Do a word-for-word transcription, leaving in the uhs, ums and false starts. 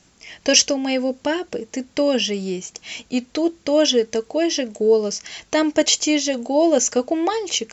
То, что у моего папы, ты тоже есть. И тут тоже такой же голос. Там почти же голос, как у мальчика.